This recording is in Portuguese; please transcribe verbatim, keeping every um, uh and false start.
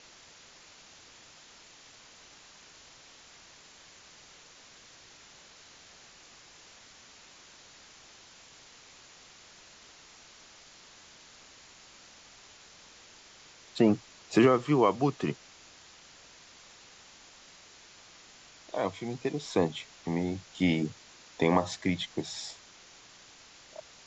Sim. Você já viu o Abutre? É um filme interessante. Um filme que tem umas críticas